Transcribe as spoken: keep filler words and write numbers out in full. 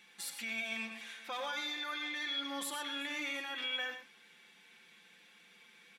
مسكين فويل للمصلين الذين